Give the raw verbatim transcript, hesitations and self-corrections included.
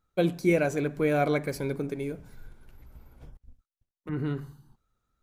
Cualquiera se le puede dar la creación de contenido. Ujú.